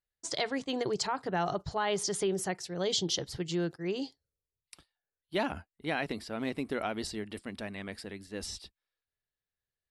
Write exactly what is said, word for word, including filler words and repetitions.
everything that we talk about applies to same-sex relationships. Would you agree? Yeah. Yeah, I think so. I mean, I think there obviously are different dynamics that exist